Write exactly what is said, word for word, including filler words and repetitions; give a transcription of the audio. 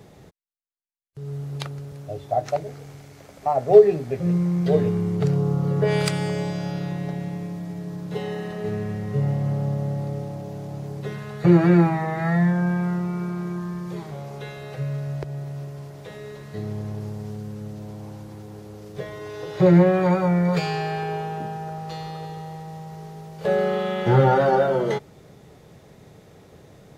Start कर दो। हाँ, रोलिंग बिटवीन रोलिंग।